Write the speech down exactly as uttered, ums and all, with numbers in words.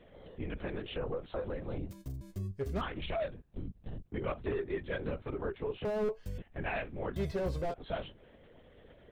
the Independent Show website lately? If not, you should. We've updated the agenda for the virtual show and added more details about the session.